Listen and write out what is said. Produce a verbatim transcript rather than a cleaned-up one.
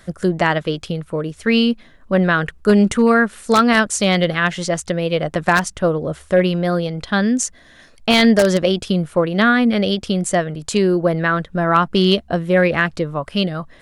include that of eighteen forty-three, when Mount Guntur flung out sand and ashes estimated at the vast total of thirty million tons, and those of eighteen forty-nine and eighteen seventy-two, when Mount Merapi, a very active volcano,